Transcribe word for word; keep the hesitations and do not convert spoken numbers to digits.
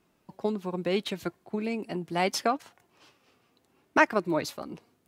balkon voor een beetje verkoeling en blijdschap. Maak er wat moois van.